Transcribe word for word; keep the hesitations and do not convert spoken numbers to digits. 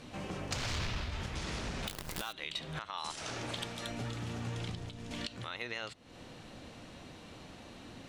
That did, haha. Right, who the hell's